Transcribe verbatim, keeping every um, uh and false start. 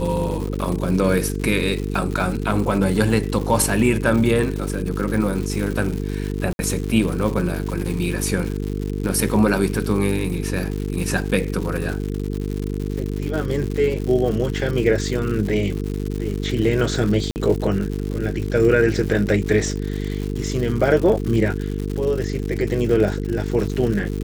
aun cuando es que aun, aun cuando a ellos les tocó salir también, o sea, yo creo que no han sido tan, tan receptivos, ¿no? con, la, con la inmigración. No sé cómo lo has visto tú en, en, ese, en ese aspecto por allá. Efectivamente hubo mucha migración de, de chilenos a México con, con la dictadura del setenta y tres, y sin embargo, mira, puedo decirte que he tenido la, la fortuna